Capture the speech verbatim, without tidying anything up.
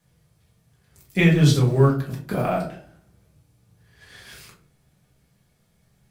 It is the work of God.